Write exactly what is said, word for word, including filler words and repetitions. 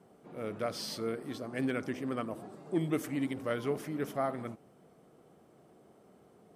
Das ist am Ende natürlich immer dann noch unbefriedigend, weil so viele Fragen dann